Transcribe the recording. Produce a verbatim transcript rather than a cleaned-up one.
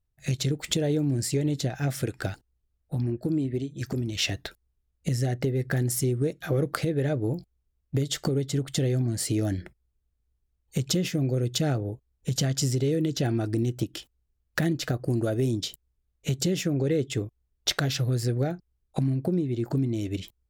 ekirikukirayo omu nsi yoona ekya Africa omu nkumi ibiri ikumi n'eshatu. Ezatebeekanisiibwe abarikuhebera abo b'ekikorwa ekirikukirayo omu nsi yoona. Ekyeshongoro kyabo ekyakizireyo n'ekya magnetic kandi kikakundwa bingi. Ekyeshongoro ekyo kikashohozebwa omu nkumi ibiri ikumi n'ebiri.